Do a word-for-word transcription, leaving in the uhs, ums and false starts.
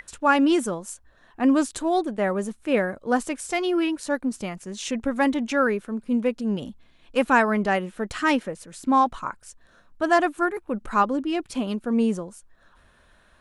why measles, and was told that there was a fear lest extenuating circumstances should prevent a jury from convicting me if I were indicted for typhus or smallpox, but that a verdict would probably be obtained for measles.